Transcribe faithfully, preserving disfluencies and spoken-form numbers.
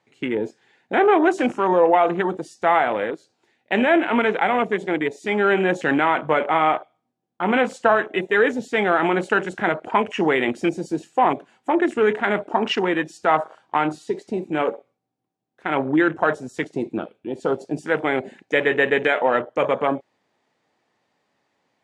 key is. And I'm going to listen for a little while to hear what the style is. And then I'm going to, I don't know if there's going to be a singer in this or not, but uh, I'm going to start, if there is a singer, I'm going to start just kind of punctuating, since this is funk. Funk is really kind of punctuated stuff on sixteenth note, kind of weird parts of the sixteenth note. And so it's, instead of going da da da da da or a ba ba bum,